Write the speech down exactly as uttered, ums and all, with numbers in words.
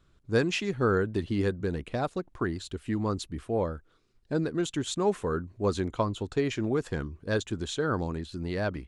Then she heard that he had been a Catholic priest a few months before, and that Mister Snowford was in consultation with him as to the ceremonies in the abbey.